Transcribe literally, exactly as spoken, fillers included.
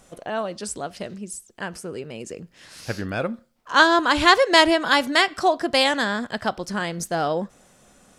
Oh, I just loved him. He's absolutely amazing. Have you met him? Um, I haven't met him. I've met Colt Cabana a couple times, though.